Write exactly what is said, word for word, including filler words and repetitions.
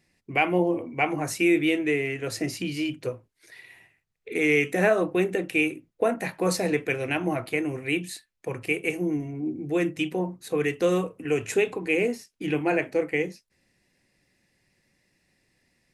Vamos, vamos así bien de lo sencillito. Eh, ¿te has dado cuenta que cuántas cosas le perdonamos a Keanu Reeves? Porque es un buen tipo, sobre todo lo chueco que es y lo mal actor que es.